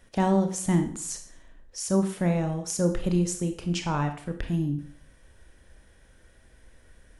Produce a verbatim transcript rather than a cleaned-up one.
fell of sense, so frail, so piteously contrived for pain.